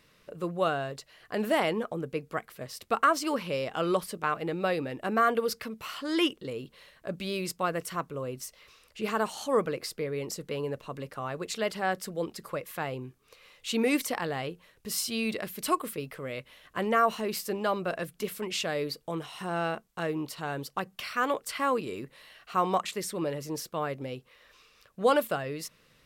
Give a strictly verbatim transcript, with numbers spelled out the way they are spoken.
the word, and then on the big breakfast. But as you'll hear a lot about in a moment, Amanda was completely abused by the tabloids. She had a horrible experience of being in the public eye, which led her to want to quit fame. She moved to L A, pursued a photography career, and now hosts a number of different shows on her own terms. I cannot tell you how much this woman has inspired me. One of those